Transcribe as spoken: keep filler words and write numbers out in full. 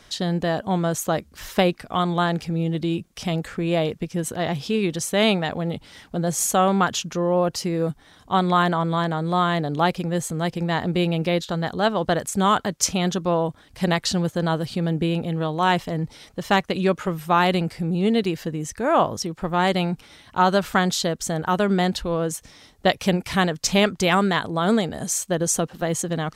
that almost like fake online community can create, because I, I hear you just saying that when when there's so much draw to online, online, online, and liking this and liking that and being engaged on that level, but it's not a tangible connection with another human being in real life. And the fact that you're providing community for these girls, you're providing other friendships and other mentors that can kind of tamp down that loneliness that is so pervasive in our